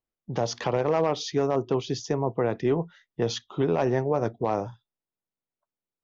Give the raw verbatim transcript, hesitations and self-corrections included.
Descarrega la versió del teu sistema operatiu i escull la llengua adequada.